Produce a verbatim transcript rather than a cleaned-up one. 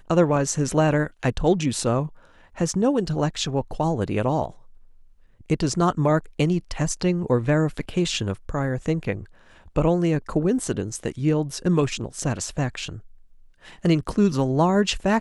Otherwise, his letter, "I told you so," has no intellectual quality at all. It does not mark any testing or verification of prior thinking, but only a coincidence that yields emotional satisfaction, and includes a large fact